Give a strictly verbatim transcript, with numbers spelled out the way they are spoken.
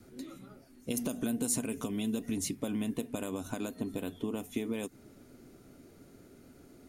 Esta planta se recomienda principalmente para bajar la temperatura, fiebre o